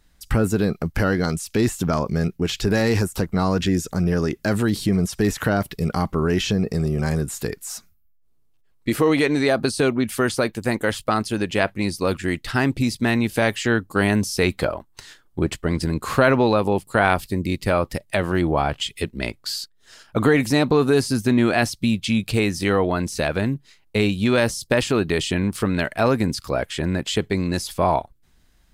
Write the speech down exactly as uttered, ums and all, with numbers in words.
president of Paragon Space Development, which today has technologies on nearly every human spacecraft in operation in the United States. Before we get into the episode, we'd first like to thank our sponsor, the Japanese luxury timepiece manufacturer Grand Seiko, which brings an incredible level of craft and detail to every watch it makes. A great example of this is the new S B G K zero one seven, a U S special edition from their Elegance collection that's shipping this fall.